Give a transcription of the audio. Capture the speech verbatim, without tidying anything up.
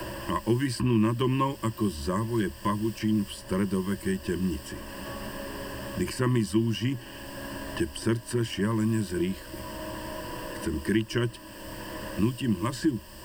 a ovisnú nado mnou ako závoje pavučín v stredovekej temnici. Nech sa mi zúži, teb srdce šialene zrýchli. Chcem kričať, nutím hlasy